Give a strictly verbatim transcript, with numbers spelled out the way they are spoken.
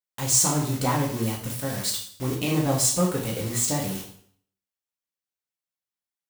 I saw you doubted me at the first, when Annabelle spoke of it in the study.